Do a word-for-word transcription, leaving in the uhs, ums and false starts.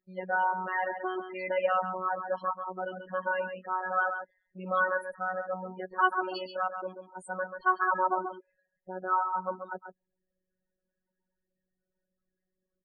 यदा क्रीडयामार्गः अवरुद्धः इति कारणात् विमानस्थानकं यथा समये प्राप्तुम् असमर्थः अभवम् तदा अहम्